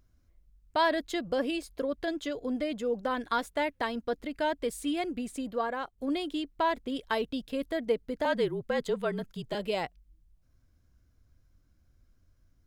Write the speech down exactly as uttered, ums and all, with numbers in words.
भारत च बही स्त्रोतन च उं'दे जोगदान आस्तै टाइम पत्रिका ते सी.ऐन्न.बी.सी. द्वारा उ'नें गी भारती आई. टी. खेतर दे पिता दे रूपै च वर्णत कीता गेआ ऐ।